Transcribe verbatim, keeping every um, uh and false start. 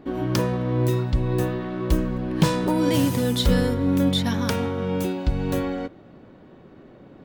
无力的挣扎。